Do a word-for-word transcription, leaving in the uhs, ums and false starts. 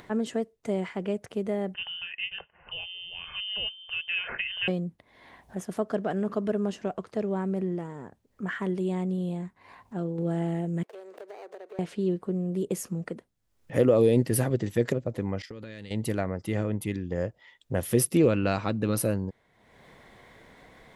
اعمل شوية حاجات كده. باين. بس بفكر بقى ان انا اكبر المشروع اكتر واعمل آه، محل يعني، او آه، مكان كده اقدر ابيع فيه ويكون ليه اسمه كده. حلو قوي. انت صاحبة الفكرة بتاعت المشروع ده؟ يعني انت اللي عملتيها وانت اللي نفذتي، ولا حد مثلا؟